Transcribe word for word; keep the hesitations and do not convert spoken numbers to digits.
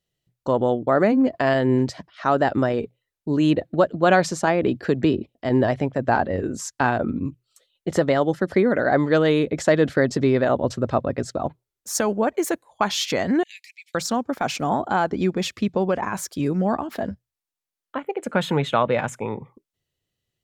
global warming and how that might lead, what, what our society could be. And I think that that is, um, it's available for pre-order. I'm really excited for it to be available to the public as well. So what is a question, it could be personal or professional, uh, that you wish people would ask you more often? I think it's a question we should all be asking